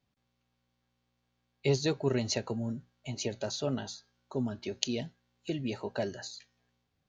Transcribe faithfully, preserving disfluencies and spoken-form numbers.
Es de ocurrencia común en ciertas zonas, como Antioquia y el Viejo Caldas.